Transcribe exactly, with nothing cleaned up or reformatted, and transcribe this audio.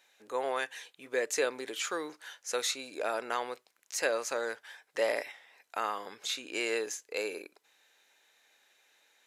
going. You better tell me the truth. So she, uh, Nama tells her that um, she is a